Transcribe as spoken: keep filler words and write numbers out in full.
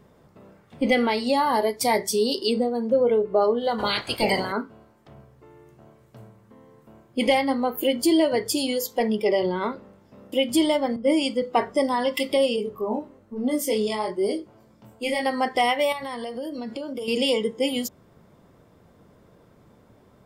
இதை மையா அரைச்சாச்சு. இதை வந்து ஒரு பவுல்ல மாத்திக்கிடலாம். இதை நம்ம ஃப்ரிட்ஜில் வச்சு யூஸ் பண்ணிக்கிடலாம். ஃப்ரிட்ஜில் வந்து இது பத்து நாளுக்கிட்ட இருக்கும், ஒன்றும் செய்யாது. இதை நம்ம தேவையான அளவு மட்டும் டெய்லி எடுத்து யூஸ்